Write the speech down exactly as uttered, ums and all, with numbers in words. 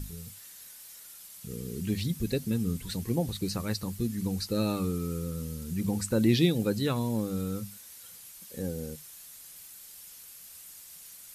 de, de vie, peut-être même tout simplement, parce que ça reste un peu du gangsta, euh, du gangsta léger, on va dire. Hein, euh, euh,